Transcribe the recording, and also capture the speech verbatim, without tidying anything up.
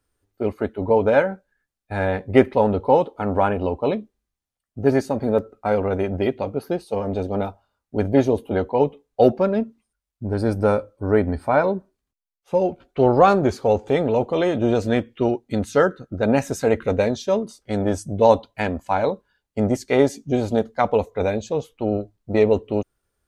feel free to go there, uh, git clone the code and run it locally. This is something that I already did, obviously, so I'm just gonna, with Visual Studio Code, open it. This is the README file. So to run this whole thing locally, you just need to insert the necessary credentials in this .m file. In this case, you just need a couple of credentials to be able to